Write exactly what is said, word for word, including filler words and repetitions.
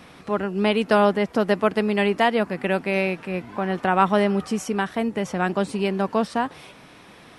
por mérito de estos deportes minoritarios, que creo que, que con el trabajo de muchísima gente se van consiguiendo cosas.